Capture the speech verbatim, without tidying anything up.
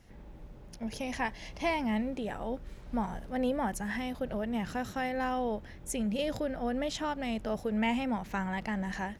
โอเคค่ะถ้าอย่างนั้นเดี๋ยวหมอวันนี้หมอจะให้คุณโอ๊ตเนี่ยค่อยๆเล่าสิ่งที่คุณโอ๊ตไม่ชอบในตัวคุณแม่ให้หมอฟังแล้วกันนะคะ